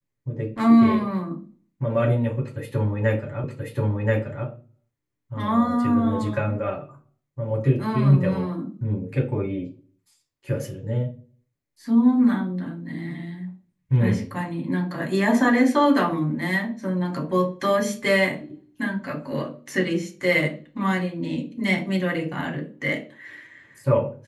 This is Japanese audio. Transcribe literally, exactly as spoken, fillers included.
でうきて、ん。まあ、周りにほとんど人もいないから、ほとんど人もいないから、あの、自分の時間あが、まあ、持てるっあ、うていう意味でも、んうん。うん、結構いい気はするね。そうなんだね。うん。確かになんか癒されそうだもんね。そのなんか没頭して、なんかこう釣りして、周りにね、緑があるって。そ